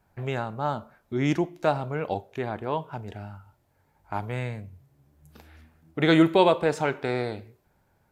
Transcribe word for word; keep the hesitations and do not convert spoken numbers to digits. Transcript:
말미암아 의롭다함을 얻게 하려 함이라. 아멘. 우리가 율법 앞에 설 때